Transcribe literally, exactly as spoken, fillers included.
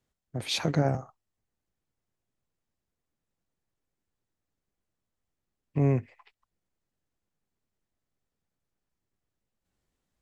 مفيش حاجة. مم.